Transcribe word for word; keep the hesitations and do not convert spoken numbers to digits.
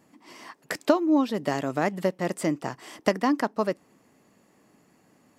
Kto môže darovať dve percentá? Tak Danka, povedz.